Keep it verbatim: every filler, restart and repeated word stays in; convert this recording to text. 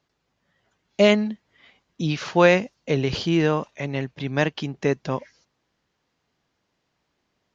En y fue elegido en el primer quinteto All-American.